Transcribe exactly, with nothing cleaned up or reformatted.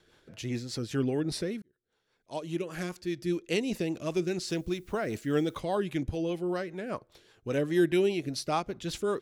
Jesus as your Lord and Savior. You don't have to do anything other than simply pray. If you're in the car, you can pull over right now. Whatever you're doing, you can stop it just for